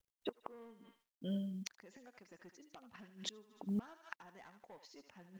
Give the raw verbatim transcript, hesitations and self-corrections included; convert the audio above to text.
쪼끔 음 그 생각해 보세요. 그 찐빵 반죽만 안에 안 거 없이 반